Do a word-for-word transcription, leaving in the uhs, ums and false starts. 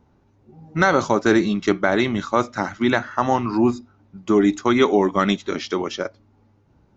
نه به خاطر اینکه بری میخواست تحویل همان روز دوریتوی ارگانیک داشته باشد.